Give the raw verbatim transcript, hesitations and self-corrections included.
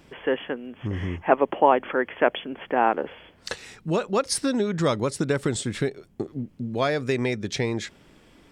physicians mm-hmm. have applied for exception status. What What's the new drug? What's the difference between, why have they made the change?